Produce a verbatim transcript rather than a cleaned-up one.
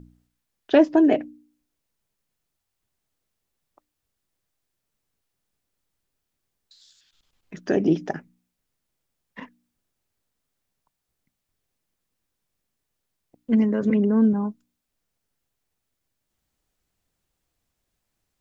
Responder. Estoy lista. En el dos mil uno.